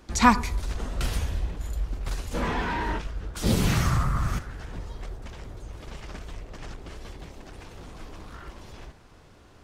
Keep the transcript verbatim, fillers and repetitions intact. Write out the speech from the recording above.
Attack!